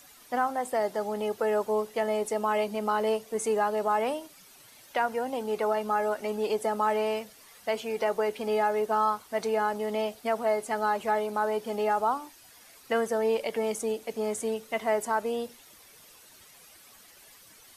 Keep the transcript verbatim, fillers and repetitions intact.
၂၀၂၃ခုနှစ်ပွဲတော်ကိုပြန်လည်ကျင်းပတဲ့နှစ်မှာလည်းသူစီကားခဲ့ပါတယ်။တောင်ပြောနယ်မြေတဝိုက်မှာတော့နေမြေအေးချမ်းပါတယ်။လက်ရှိတိုက်ပွဲဖြစ်နေတာတွေကမတရားမျိုးနဲ့မြောက်ဘက်ခြမ်းကရွာတွေမှာပဲဖြစ်နေတာပါ။လုံခြုံရေးအတွင်းစီအပြင်စီနှစ်ထပ်ချပြီး